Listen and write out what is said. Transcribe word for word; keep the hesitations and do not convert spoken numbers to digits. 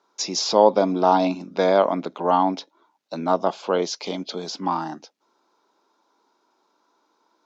As he saw them lying there on the ground, another phrase came to his mind.